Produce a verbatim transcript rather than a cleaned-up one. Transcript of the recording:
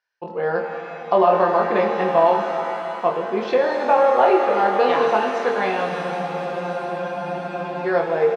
Where a lot of our marketing involves publicly sharing about our life and our business yeah. on Instagram. You're like